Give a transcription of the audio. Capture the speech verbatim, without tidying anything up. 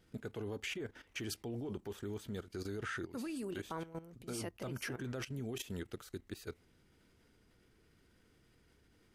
которая вообще через полгода после его смерти завершилась. В июле, есть, по-моему, пятьдесят третьего. Там чуть ли даже не осенью, так сказать, пятьдесят